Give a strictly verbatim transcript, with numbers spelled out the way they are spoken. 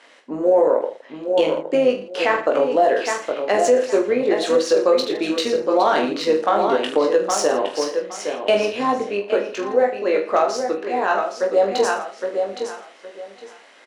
Moral, in big capital letters, as if the readers were supposed to be too blind to find it for themselves, and it had to be put directly across the path for them to